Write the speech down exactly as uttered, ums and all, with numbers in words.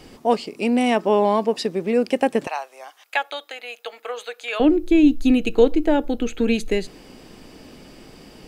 Όχι, είναι από άποψη βιβλίου και τα τετράδια. Κατώτερη των προσδοκιών και η κινητικότητα από τους τουρίστες.